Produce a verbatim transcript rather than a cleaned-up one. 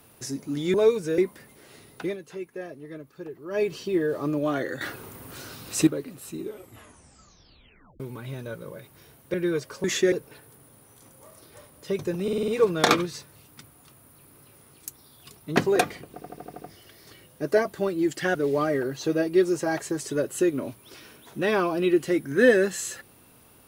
you close it, you're going to take that and you're going to put it right here on the wire. See if I can see that. Move my hand out of the way. What I'm going to do is close it, take the needle nose, and you flick. At that point you've tabbed the wire, so that gives us access to that signal. Now I need to take this